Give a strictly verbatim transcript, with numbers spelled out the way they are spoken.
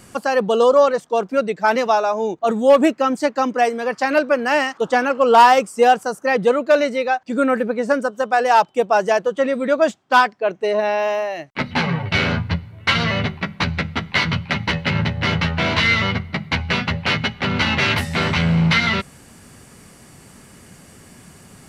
बहुत सारे बोलेरो और स्कॉर्पियो दिखाने वाला हूं, और वो भी कम से कम प्राइस में। अगर चैनल पे नए हैं तो चैनल को लाइक शेयर सब्सक्राइब जरूर कर लीजिएगा, क्योंकि नोटिफिकेशन सबसे पहले आपके पास जाए। तो चलिए वीडियो को स्टार्ट करते हैं।